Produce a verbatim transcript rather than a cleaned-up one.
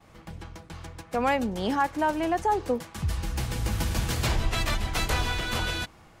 त्यामुळे मी हात लावलेला चालतो.